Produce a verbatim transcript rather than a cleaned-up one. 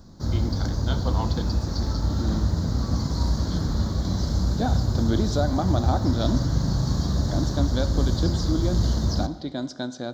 Gegenteil, ne, von Authentizität. Ja, dann würde ich sagen, machen wir einen Haken dran. Ganz, ganz wertvolle Tipps, Julian. Danke dir ganz, ganz herzlich.